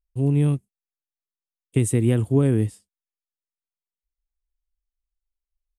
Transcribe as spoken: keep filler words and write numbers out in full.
junio, que sería el jueves.